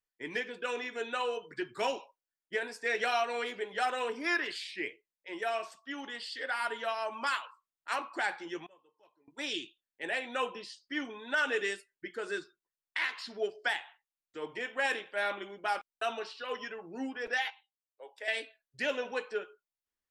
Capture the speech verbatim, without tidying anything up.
And niggas don't even know the GOAT. You understand? Y'all don't even, y'all don't hear this shit. And y'all spew this shit out of y'all mouth. I'm cracking your motherfucking wig. And ain't no dispute none of this because it's actual fact. So get ready, family. We about to, I'm going to show you the root of that, okay? Dealing with the